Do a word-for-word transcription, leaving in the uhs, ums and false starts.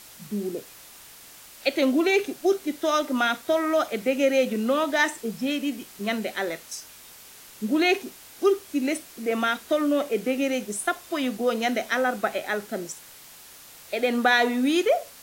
duule ete nguleki ɓurti tolke ma tollo e degereji nogas e jeeɗiɗi ñande alerte nguleki ɓurti lesɗiɗe ma tolno e degereji sappo e goo ñande alarba e alkamis eɗen mbawi wiide